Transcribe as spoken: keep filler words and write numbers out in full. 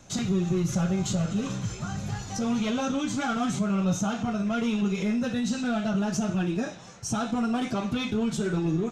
will be starting shortly. So உங்களுக்கு எல்லா ரூல்ஸ்மே announce பண்ணோம். நம்ம ஸ்டார்ட் பண்ணது மாதிரி உங்களுக்கு எந்த டென்ஷனுமே வேண்டாம், ரிலாக்ஸாக இருக்கலாம். நீங்கள் ஸ்டார்ட் பண்ணது மாதிரி கம்ப்ளீட் ரூல்ஸ் சொல்லிவிடும் உங்களுக்கு.